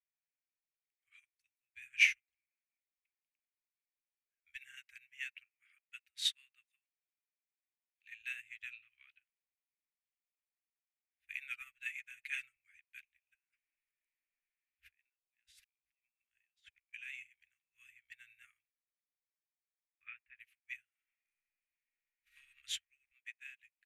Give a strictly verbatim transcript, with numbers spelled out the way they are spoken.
بها الشكر، منها تنمية المحبة الصادقة لله جل وعلا، فإن العبد إذا كان محبا لله فإنه يستعظم ما يصل إليه من الله من النعم ويعترف بها، فهو مسرور بذلك